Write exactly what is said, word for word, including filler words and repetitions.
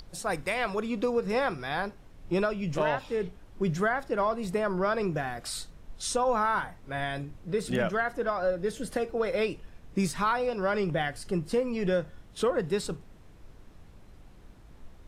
It's like, damn, what do you do with him, man? You know, you drafted, oh. we drafted all these damn running backs so high, man. This yep. we drafted, all, uh, this was takeaway eight. These high-end running backs continue to sort of disappoint.